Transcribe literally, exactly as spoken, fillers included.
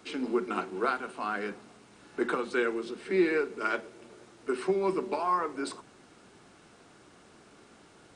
would not ratify it because there was a fear that before the bar of this